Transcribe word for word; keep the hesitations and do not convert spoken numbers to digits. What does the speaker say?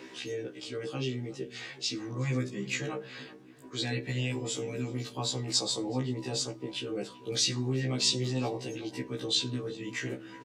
Le kilométrage illimité. Si vous louez votre véhicule, vous allez payer grosso modo mille trois cents à mille cinq cents euros limité à cinq mille kilomètres. Donc si vous voulez maximiser la rentabilité potentielle de votre véhicule,